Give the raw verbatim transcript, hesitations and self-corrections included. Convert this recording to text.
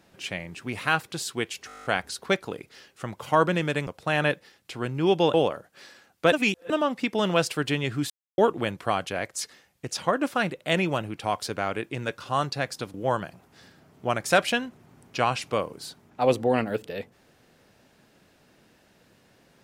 change, we have to switch tracks quickly from carbon-emitting the planet to renewable solar. But among people in West Virginia who support wind projects, it's hard to find anyone who talks about it in the context of warming. One exception, Josh Bose. I was born on Earth Day.